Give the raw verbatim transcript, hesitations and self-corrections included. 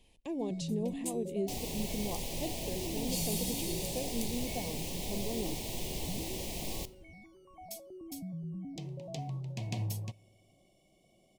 I want to know how it is that you can walk headfirst down the front of a tree without losing your balance and tumbling off.